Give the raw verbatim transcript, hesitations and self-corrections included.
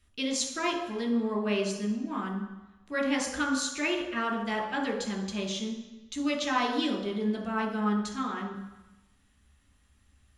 It is frightful in more ways than one, for it has come straight out of that other temptation to which I yielded in the bygone time.